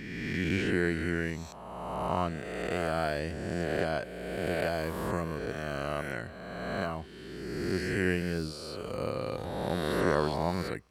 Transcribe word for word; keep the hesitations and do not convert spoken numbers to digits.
you're hearing on A I, got a guy from uh, there. Now, this hearing is uh, almost three hours long. It's like